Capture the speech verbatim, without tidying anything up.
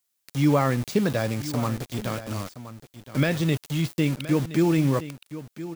you are intimidating someone that you don't know. Imagine if you think you're building rapport